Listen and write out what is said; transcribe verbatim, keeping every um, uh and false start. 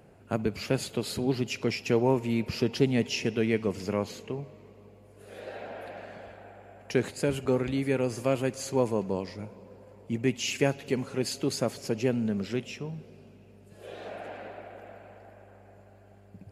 aby przez to służyć Kościołowi i przyczyniać się do jego wzrostu? Czy chcesz gorliwie rozważać Słowo Boże i być świadkiem Chrystusa w codziennym życiu?